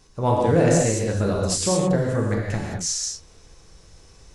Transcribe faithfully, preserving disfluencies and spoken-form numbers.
Among the rest, they developed a strong term for mechanics.